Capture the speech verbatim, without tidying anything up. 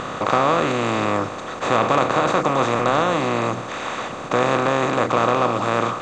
tocaba y se va para la casa como si nada y entonces le, le aclara a la mujer